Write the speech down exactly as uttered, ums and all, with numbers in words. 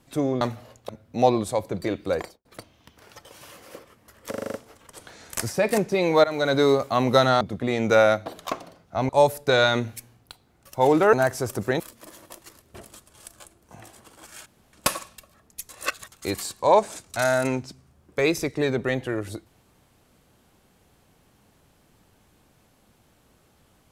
two um, models of the build plate. The second thing what I'm gonna do, I'm gonna to clean the um, off the holder and access the print. It's off, and basically the printer